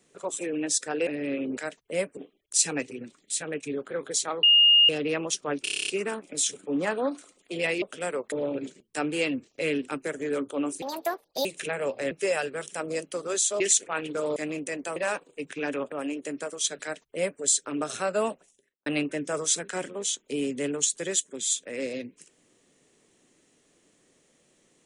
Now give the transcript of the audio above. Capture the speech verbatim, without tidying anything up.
coger una escalera en eh, se ha metido, se ha metido. Creo que es algo que haríamos cualquiera en su cuñado. Y ahí, claro, con, también él ha perdido el conocimiento. Y claro, el de, al ver también todo eso, es cuando han intentado, y claro, han intentado sacar, eh, pues han bajado, han intentado sacarlos y de los tres, pues... Eh,